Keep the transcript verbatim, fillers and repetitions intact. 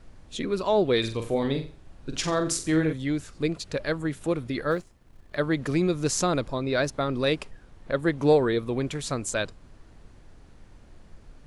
She was always before me, the charmed spirit of youth linked to every foot of the earth, every gleam of the sun upon the icebound lake, every glory of the winter sunset.